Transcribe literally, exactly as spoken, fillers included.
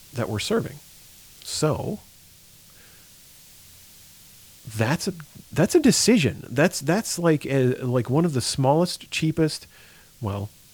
that we're serving. So that's a that's a decision. That's that's like a, like one of the smallest, cheapest, well,